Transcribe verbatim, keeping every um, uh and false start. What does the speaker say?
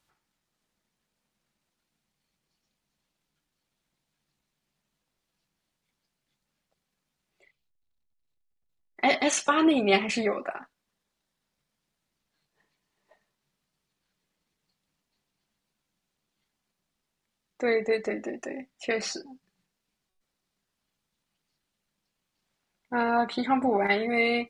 哎，S 八那一年还是有的。对对对对对，确实。呃，平常不玩，因为